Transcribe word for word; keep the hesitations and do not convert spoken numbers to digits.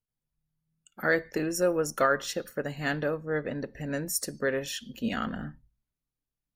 Arethusa was guardship for the handover of independence to British Guiana.